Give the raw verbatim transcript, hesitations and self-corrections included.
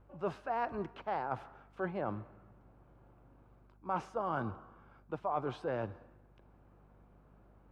the fattened calf for him. My son, the father said,